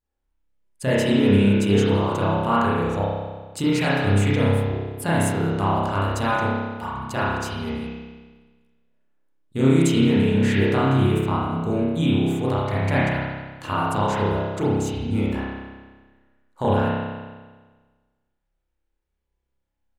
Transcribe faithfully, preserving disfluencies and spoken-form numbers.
在其命令结束劳教八个月后，金山屯区政府再次到他的家中绑架了秦月明。由于秦月明是当地法轮功义务辅导站站长，他遭受了重刑虐待。后来